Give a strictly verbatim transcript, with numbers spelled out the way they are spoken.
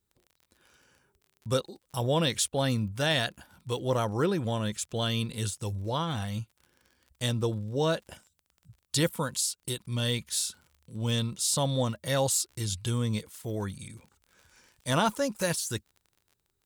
But I want to explain that, but what I really want to explain is the why and the what difference it makes when someone else is doing it for you. And I think that's the